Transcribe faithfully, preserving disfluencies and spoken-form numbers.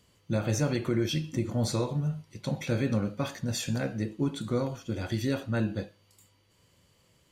La réserve écologique des Grands Ormes est enclavée dans le parc national des Hautes Gorges de la rivière Malbaie.